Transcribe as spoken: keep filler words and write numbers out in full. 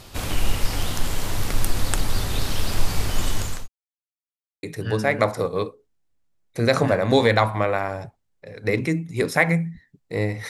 Thì thử mua sách Ừ. đọc thử. Thực ra không phải là mua về đọc mà là ờ, đến cái hiệu sách ấy. Ê,